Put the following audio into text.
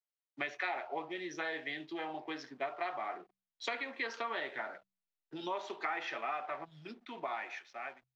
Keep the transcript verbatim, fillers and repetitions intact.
Mas, cara, organizar evento é uma coisa que dá trabalho. Só que a questão é, cara, o nosso caixa lá tava muito baixo, sabe?